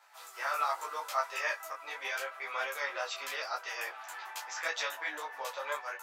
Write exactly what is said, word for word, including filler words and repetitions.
यहाँ लाखों लोग आते हैं अपने बीआरएफ बीमारी का इलाज के लिए आते हैं। इसका जल भी लोग बोतल में भर